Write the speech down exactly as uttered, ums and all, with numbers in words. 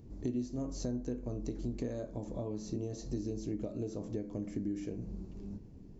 It is not centred on taking care of our senior citizens regardless of their contribution.